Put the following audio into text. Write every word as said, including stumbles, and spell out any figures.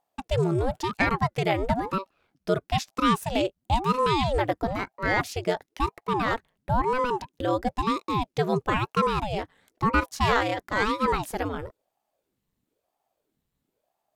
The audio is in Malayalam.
മുന്നൂറ്റി അറുപത്തിരണ്ട് മുതൽ തുർക്കിഷ് ത്രീസിലെ എദിർനെയിൽ നടക്കുന്ന വാർഷിക കെത്പിനാർ ടൂർണമെന്റ് ലോകത്തിലെ ഏറ്റവും പഴക്കമേറിയ തുടർച്ചയായ കായിക മത്സരമാണ്.